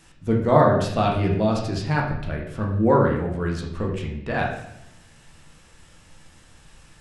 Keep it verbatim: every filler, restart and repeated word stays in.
The guards thought he had lost his appetite from worry over his approaching death.